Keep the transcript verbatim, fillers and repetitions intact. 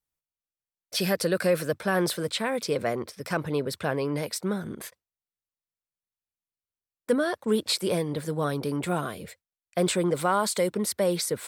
She had to look over the plans for the charity event the company was planning next month. The Merc reached the end of the winding drive, entering the vast open space of